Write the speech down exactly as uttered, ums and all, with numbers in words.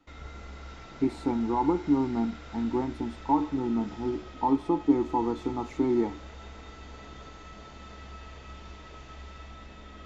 His son Robert Millman and grandson Scott Millman have also played for Western Australia.